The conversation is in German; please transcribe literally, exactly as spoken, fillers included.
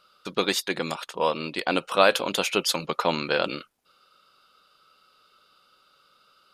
Berichte gemacht worden, die eine breite Unterstützung bekommen werden.